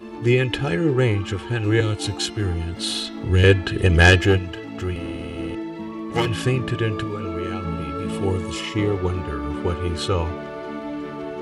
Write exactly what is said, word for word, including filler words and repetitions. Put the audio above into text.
The entire range of Henriotte's experience, read, imagined, dreamed, then fainted into unreality before the sheer wonder of what he saw.